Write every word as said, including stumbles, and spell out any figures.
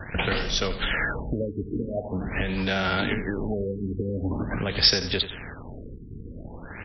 So we like to do that, and uh, like I said, just